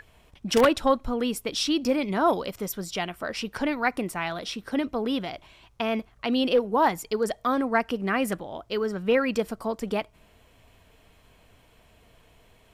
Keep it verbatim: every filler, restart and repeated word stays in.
Joy told police that she didn't know if this was Jennifer. She couldn't reconcile it. She couldn't believe it. And I mean, it was. It was unrecognizable. It was very difficult to get